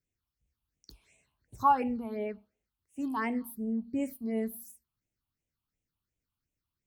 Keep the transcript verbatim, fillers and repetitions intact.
Freunde, Finanzen, Business.